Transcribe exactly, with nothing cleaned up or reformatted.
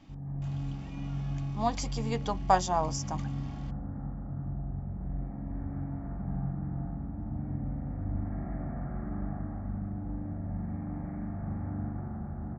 Мультики в ютуб, пожалуйста.